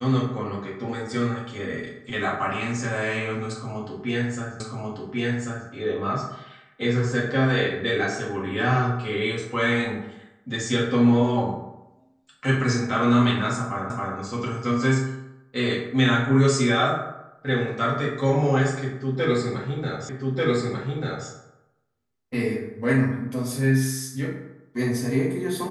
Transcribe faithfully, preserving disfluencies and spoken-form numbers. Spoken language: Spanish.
no, con lo que tú mencionas, que, que la apariencia de ellos no es como tú piensas, no es como tú piensas y demás, es acerca de, de la seguridad, que ellos pueden, de cierto modo, representar una amenaza para, para nosotros. Entonces, eh, me da curiosidad preguntarte cómo es que tú te los imaginas, que tú te los imaginas. Eh, bueno, entonces yo pensaría que ellos son